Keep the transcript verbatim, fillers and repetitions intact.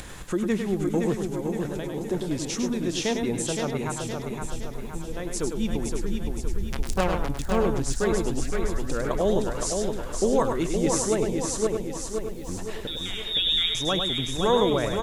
For either he will be overthrown, or the knight will think he is truly the champion sent on behalf of the knight so evilly, eternal disgrace will disgrace her and all of us. Or if he is slain, his life will be thrown away.